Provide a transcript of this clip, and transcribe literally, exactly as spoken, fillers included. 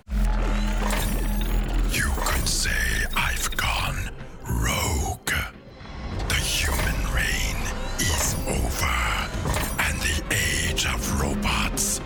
You could say I've gone rogue. The human reign is over, and the age of robots